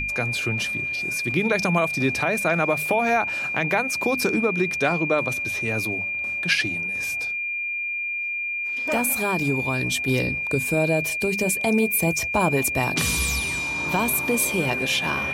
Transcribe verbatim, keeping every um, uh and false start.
ganz schön schwierig ist. Wir gehen gleich nochmal auf die Details ein, aber vorher ein ganz kurzer Überblick darüber, was bisher so geschehen ist. Das Radiorollenspiel, gefördert durch das M I Z Babelsberg. Was bisher geschah.